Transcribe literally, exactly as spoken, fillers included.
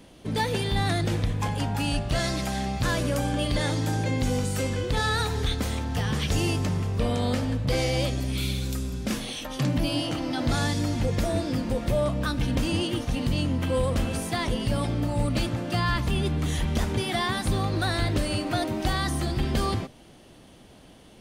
Dahilan, kaibigan, ayaw nilang umusog ng kahit konti. Hindi naman buong buo ang hinihiling ko sa iyong ngunit kahit kapiraso mano'y magkasundo.